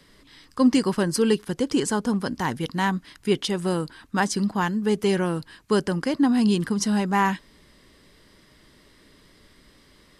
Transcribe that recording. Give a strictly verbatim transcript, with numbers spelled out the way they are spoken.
Công ty cổ phần du lịch và tiếp thị giao thông vận tải Việt Nam Viettravel, mã chứng khoán vê tê rờ, vừa tổng kết năm hai nghìn không trăm hai mươi ba.